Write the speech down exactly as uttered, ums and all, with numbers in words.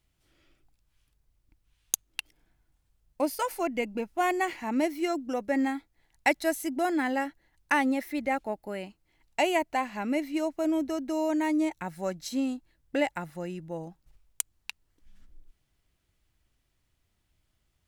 Osofo ɖe gbeƒã na hameviwo gblɔ bena etsɔ si gbɔna la anye fiɖakɔkɔe, eya ta hameviwo ƒe nudodowo nanye avɔ dzĩ kple avɔ yibɔ.